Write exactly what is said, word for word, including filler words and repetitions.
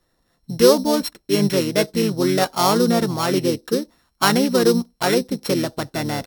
Tobolsk என்ற இடத்தில் உள்ள ஆளுநர் மாளிகைக்கு அனைவரும் அழைத்துச் செல்லப்பட்டனர்.